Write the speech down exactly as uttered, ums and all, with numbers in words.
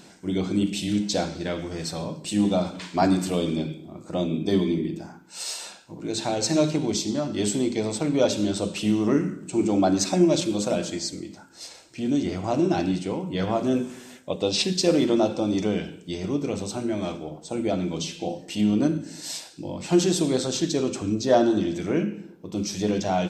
우리가 흔히 비유장이라고 해서 비유가 많이 들어있는 그런 내용입니다. 우리가 잘 생각해 보시면 예수님께서 설교하시면서 비유를 종종 많이 사용하신 것을 알 수 있습니다. 비유는 예화는 아니죠. 예화는 어떤 실제로 일어났던 일을 예로 들어서 설명하고 설교하는 것이고, 비유는 뭐 현실 속에서 실제로 존재하는 일들을 어떤 주제를 잘